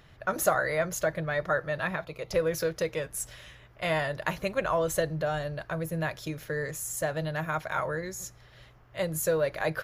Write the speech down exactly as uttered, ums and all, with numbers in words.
I'm sorry, I'm stuck in my apartment. I have to get Taylor Swift tickets. And I think when all is said and done, I was in that queue for seven and a half hours. And so, like, I